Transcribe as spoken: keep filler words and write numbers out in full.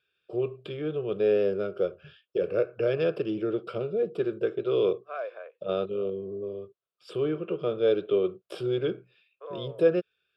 こうっていうのもね、なんか、いや、ら来年あたり色々考えてるんだけど、はいはい。あの、そういうこと考えると、ツール、うん。インターネ